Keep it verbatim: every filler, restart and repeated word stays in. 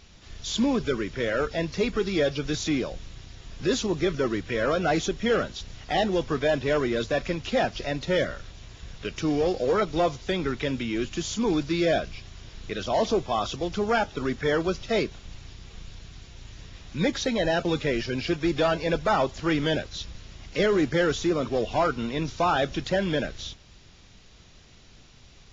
Smooth the repair and taper the edge of the seal. This will give the repair a nice appearance and will prevent areas that can catch and tear. The tool or a gloved finger can be used to smooth the edge. It is also possible to wrap the repair with tape. Mixing and application should be done in about three minutes. Air repair sealant will harden in five to ten minutes.